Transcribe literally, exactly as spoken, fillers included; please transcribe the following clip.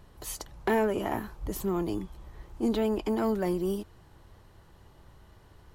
Earlier this morning, injuring an old lady